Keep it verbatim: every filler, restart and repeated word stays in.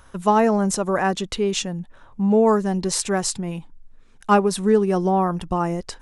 The violence of her agitation more than distressed me. I was really alarmed by it.